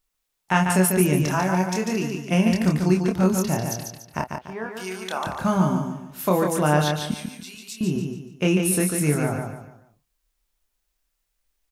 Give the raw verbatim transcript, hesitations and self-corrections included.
Access the entire activity and complete the post-test at peerview.com forward slash QGT eight six zero.